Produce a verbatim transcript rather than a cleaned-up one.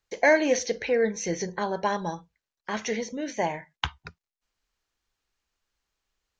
The earliest appearances in Alabama after his move there.